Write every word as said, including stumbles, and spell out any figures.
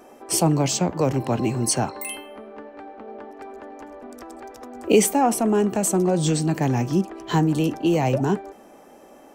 सङ्घर्ष गर्नुपर्ने हुन्छ। यस्ता असमानतासँग जुझ्नका लागि हामीले एआईमा